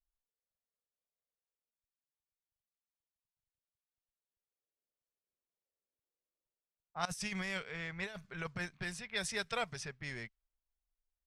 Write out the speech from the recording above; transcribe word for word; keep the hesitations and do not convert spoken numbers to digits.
Ah, sí, medio, eh, mira, lo pe- pensé que hacía trap ese pibe.